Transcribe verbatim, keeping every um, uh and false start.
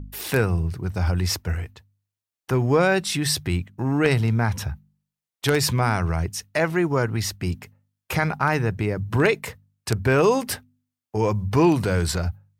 filled with the Holy Spirit. The words you speak really matter. Joyce Meyer writes, every word we speak can either be a brick to build or a bulldozer